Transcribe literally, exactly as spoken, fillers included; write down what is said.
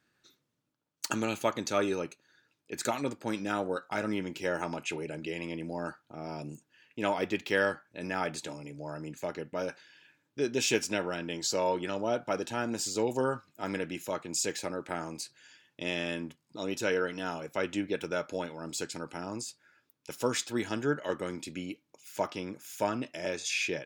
I'm going to fucking tell you, like, it's gotten to the point now where I don't even care how much weight I'm gaining anymore. Um, you know, I did care, and now I just don't anymore. I mean, fuck it. By the, the, the shit's never ending. So, you know what? By the time this is over, I'm going to be fucking six hundred pounds. And let me tell you right now, if I do get to that point where I'm six hundred pounds, the first three hundred are going to be fucking fun as shit.